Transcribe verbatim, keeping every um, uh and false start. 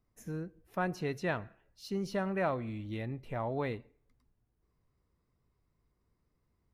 丝、番茄酱、辛香料与盐调味。